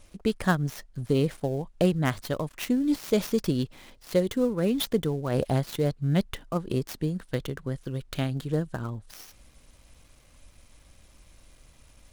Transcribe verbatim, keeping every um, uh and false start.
It becomes, therefore, a matter of true necessity so to arrange the doorway as to admit of its being fitted with rectangular valves.